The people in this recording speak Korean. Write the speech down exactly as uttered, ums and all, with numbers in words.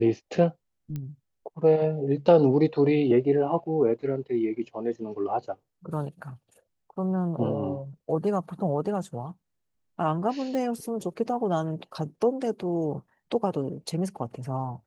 리스트? 음, 그래, 일단 우리 둘이 얘기를 하고 애들한테 얘기 전해주는 걸로 하자. 그러니까. 그러면, 응, 응. 어, 어디가, 보통 어디가 좋아? 아, 안 가본 데였으면 좋기도 하고 나는 갔던 데도 또 가도 재밌을 것 같아서.